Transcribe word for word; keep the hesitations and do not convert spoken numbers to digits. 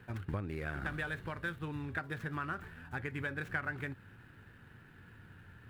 Bon dia. I també a les portes d'un cap de setmana aquest divendres que arrenquen